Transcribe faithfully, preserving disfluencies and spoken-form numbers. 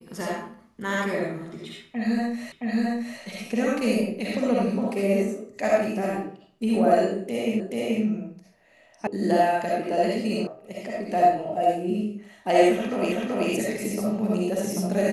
O sea, nada que ver, mejor dicho. Ajá, ajá. Es que creo que es por lo mismo que es capital. Igual en, en la capital es Lima, es capital, ¿no? Hay, hay otras provincias, provincias que sí son bonitas, sí son